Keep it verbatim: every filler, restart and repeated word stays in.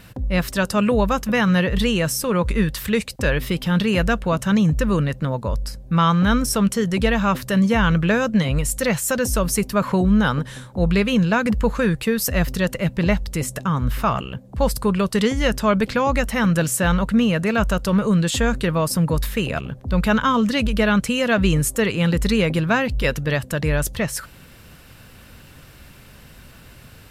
Efter att ha lovat vänner resor och utflykter fick han reda på att han inte vunnit något. Mannen, som tidigare haft en hjärnblödning, stressades av situationen och blev inlagd på sjukhus efter ett epileptiskt anfall. Postkodlotteriet har beklagat händelsen och meddelat att de undersöker vad som gått fel. De kan aldrig garantera vinster enligt regelverket, berättar deras press.